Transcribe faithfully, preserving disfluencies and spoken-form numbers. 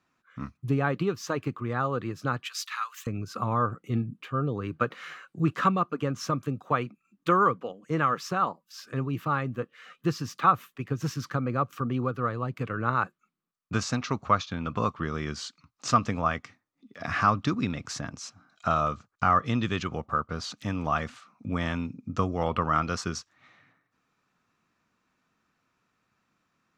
Hmm. The idea of psychic reality is not just how things are internally, but we come up against something quite durable in ourselves. And we find that this is tough because this is coming up for me whether I like it or not. The central question in the book really is something like, how do we make sense of our individual purpose in life when the world around us is